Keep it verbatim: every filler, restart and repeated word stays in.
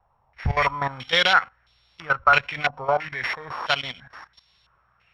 Formentera y el Parque Natural de Ses Salines.